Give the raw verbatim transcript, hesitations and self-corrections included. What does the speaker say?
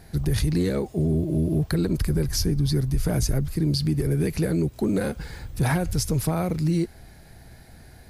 الداخليه، وكلمت كذلك السيد وزير الدفاع سي عبد الكريم الزبيدي انذاك، لانه كنا في حاله استنفار ل